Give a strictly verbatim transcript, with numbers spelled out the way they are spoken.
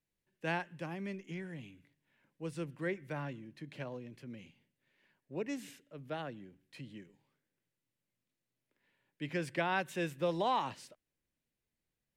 That diamond earring was of great value to Kelly and to me. What is of value to you? Because God says the lost